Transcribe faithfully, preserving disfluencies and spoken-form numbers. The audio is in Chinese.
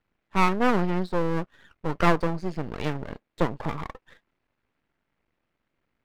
好，那我先说我高中是什么样的状况好了。